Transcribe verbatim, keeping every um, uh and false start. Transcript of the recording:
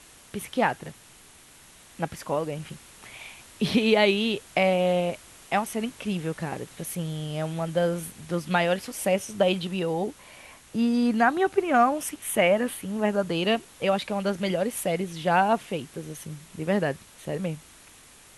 psiquiatra. Na psicóloga, enfim. E aí, é, é uma série incrível, cara. Tipo assim, é uma das dos maiores sucessos da H B O. E, na minha opinião, sincera, assim, verdadeira, eu acho que é uma das melhores séries já feitas, assim, de verdade. Sério mesmo.